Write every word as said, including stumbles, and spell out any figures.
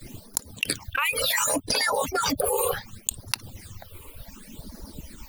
Anyiawo kple woƒe ŋkuwo.